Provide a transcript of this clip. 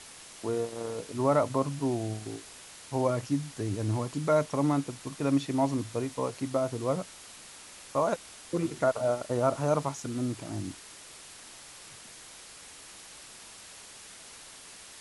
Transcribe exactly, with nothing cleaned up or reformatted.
والورق برضو هو اكيد يعني هو اكيد بقى طالما انت بتقول كده مشي معظم الطريق، فهو اكيد بعت الورق. فهو يقول لك على هيعرف احسن مني كمان.